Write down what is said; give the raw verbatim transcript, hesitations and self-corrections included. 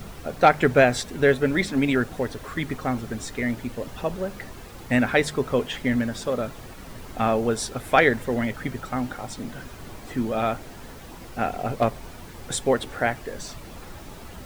Uh, Doctor Best, there's been recent media reports of creepy clowns that have been scaring people in public, and a high school coach here in Minnesota uh, was uh, fired for wearing a creepy clown costume to, to uh, uh, a, a sports practice.